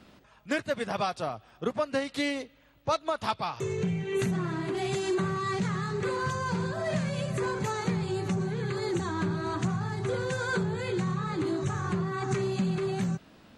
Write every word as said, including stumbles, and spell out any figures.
नृत्य विधाबाट रूपन्देहीकी पद्म थापा।